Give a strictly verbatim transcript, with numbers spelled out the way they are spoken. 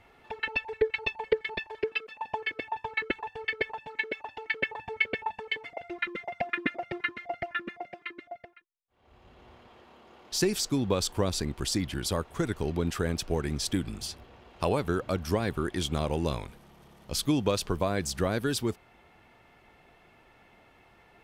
Safe school bus crossing procedures are critical when transporting students. However, a driver is not alone. A school bus provides drivers with